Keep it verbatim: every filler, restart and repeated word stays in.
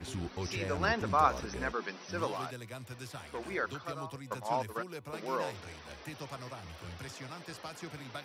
See, the land of Oz has never been civilized, but we are cut off from all the rest of the world.